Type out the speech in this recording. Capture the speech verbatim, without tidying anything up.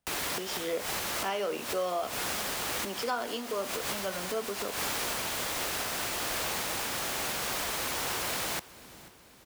就是还有一个，你知道英国那个伦敦不是有